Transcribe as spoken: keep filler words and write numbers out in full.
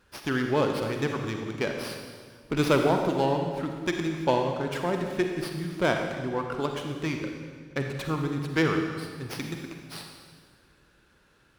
There he was I had never been able to guess. But as I walked along through the thickening fog, I tried to fit this new fact into our collection of data and determine its bearings and significance.